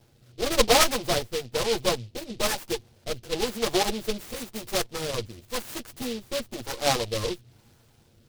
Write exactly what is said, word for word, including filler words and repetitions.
One of the bargains, I think, though, is a big basket of collision avoidance and safety technology for sixteen fifty for all of those.